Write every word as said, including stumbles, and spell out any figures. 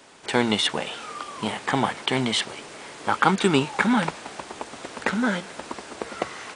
Turn this way. Yeah, come on, turn this way. Now come to me. Come on. Come on.